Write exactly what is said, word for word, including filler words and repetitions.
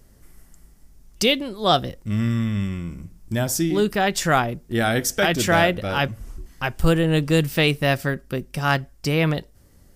Didn't love it. Mm. Now see, Luke, I tried. Yeah, I expected. I tried. That, but... I I put in a good faith effort, but god damn it,